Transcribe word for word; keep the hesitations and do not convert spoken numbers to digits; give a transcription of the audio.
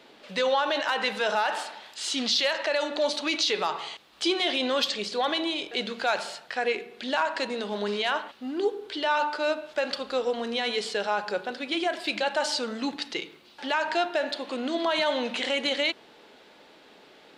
de oameni adevărați, sinceri, care au construit ceva. Tinerii noștri, oamenii educați care pleacă din România, nu pleacă pentru că România e săracă, pentru că ei ar fi gata să lupte. Pleacă pentru că nu mai au încredere